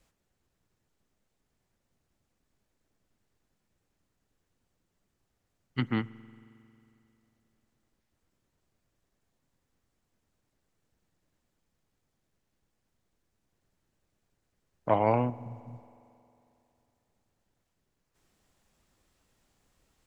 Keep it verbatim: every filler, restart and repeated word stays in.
Ujú. Oh.